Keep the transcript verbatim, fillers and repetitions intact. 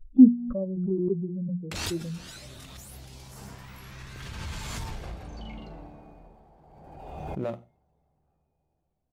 Probably even a good student. لا